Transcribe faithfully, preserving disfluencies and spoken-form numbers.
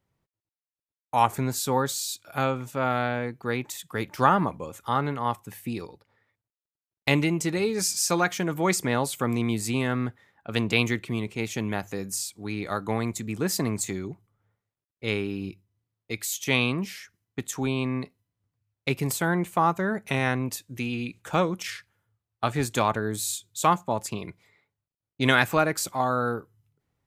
often the source of uh, great, great drama, both on and off the field. And in today's selection of voicemails from the Museum of Endangered Communication Methods, we are going to be listening to a exchange between a concerned father and the coach of his daughter's softball team. You know, athletics are